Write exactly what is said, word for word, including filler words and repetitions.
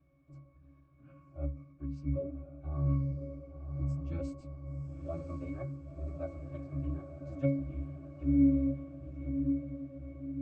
Uh, pretty simple. Um, it's just one container with a class of text container. It's just